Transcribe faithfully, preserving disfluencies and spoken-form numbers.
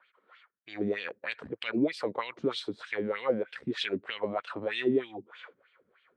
Et ouais, être épanoui, c'est encore autre chose. Ce serait ouais, on va tricher, ne plus avoir à travailler ou